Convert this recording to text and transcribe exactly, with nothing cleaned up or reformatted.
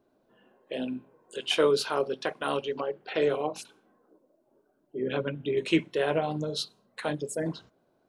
and it shows how the technology might pay off. Do you haven't, do you keep data on those kinds of things?